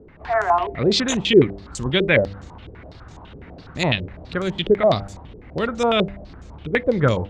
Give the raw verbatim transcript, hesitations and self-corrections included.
Arrow. At least she didn't shoot, so we're good there. Man, can't believe she took off. Where did the, the victim go?